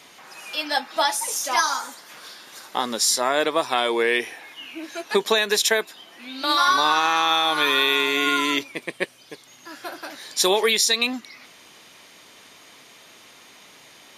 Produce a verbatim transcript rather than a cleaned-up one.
In the bus stop. On the side of a highway. Who planned this trip? Mom. Mommy. So what were you singing?